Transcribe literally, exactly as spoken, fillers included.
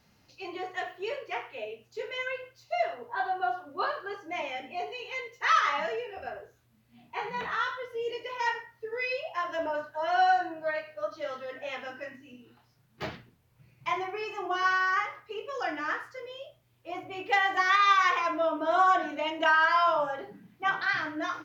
in just a few decades to marry two of the most worthless men in the entire universe. And then I proceeded to have three of the most ungrateful children ever conceived. And the reason why people are nice to me is because I have more money than God. Now, I'm not